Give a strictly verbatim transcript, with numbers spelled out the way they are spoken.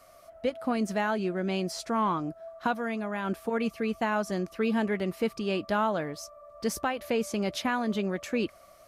Bitcoin's value remains strong, hovering around forty-three thousand three hundred fifty-eight dollars, despite facing a challenging retreat